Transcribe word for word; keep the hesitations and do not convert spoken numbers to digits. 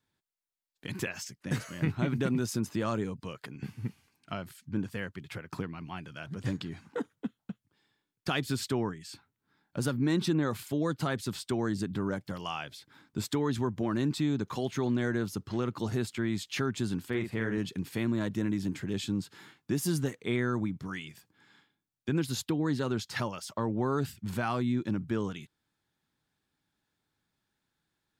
Fantastic. Thanks, man. I haven't done this since the audiobook, and I've been to therapy to try to clear my mind of that, but thank you. Types of stories. As I've mentioned, there are four types of stories that direct our lives. The stories we're born into, the cultural narratives, the political histories, churches and faith heritage, and family identities and traditions. This is the air we breathe. Then there's the stories others tell us, our worth, value, and ability.